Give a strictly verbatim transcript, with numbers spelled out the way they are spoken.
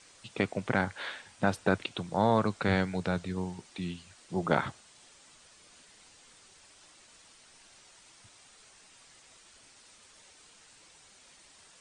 que quer comprar na cidade que tu mora ou quer mudar de, lu- de lugar?